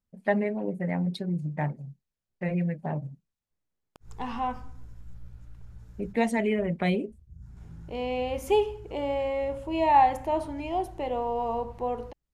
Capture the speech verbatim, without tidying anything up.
También me gustaría mucho visitarlo. Sería muy padre. Ajá. ¿Y tú has salido del país? Eh, sí, eh, fui a Estados Unidos, pero por